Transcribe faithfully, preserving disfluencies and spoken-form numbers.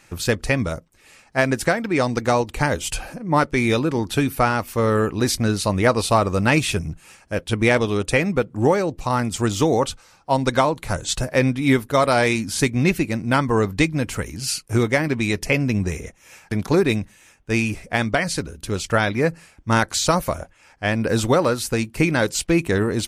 of September, and it's going to be on the Gold Coast. It might be a little too far for listeners on the other side of the nation uh, to be able to attend, but Royal Pines Resort on the Gold Coast, and you've got a significant number of dignitaries who are going to be attending there, including the Ambassador to Australia, Mark Soffer, and as well as the keynote speaker is